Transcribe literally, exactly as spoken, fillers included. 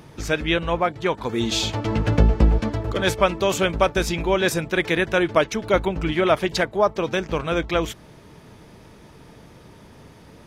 Serbió Novak Djokovic. Con espantoso empate sin goles entre Querétaro y Pachuca concluyó la fecha cuatro del torneo de clausura.